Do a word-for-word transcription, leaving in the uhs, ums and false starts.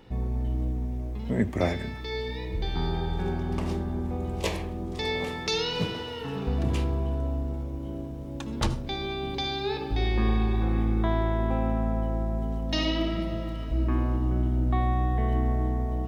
Ну и правильно.